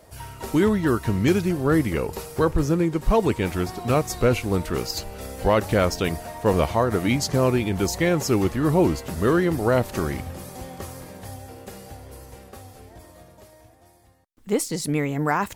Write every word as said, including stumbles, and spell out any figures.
We're your community radio, representing the public interest, not special interests. Broadcasting from the heart of East County in Descanso with your host, Miriam Raftery. This is Miriam Raftery.